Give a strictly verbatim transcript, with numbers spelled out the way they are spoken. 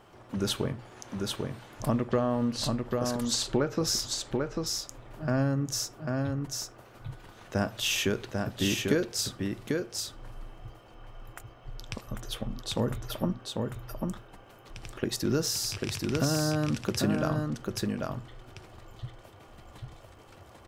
This way, this way. Underground, underground, splitters, splitters, and, and... That should, that be should good, be good. Not this one, sorry, this one, sorry, that one. Please do this, please do this, and continue and down, and continue down.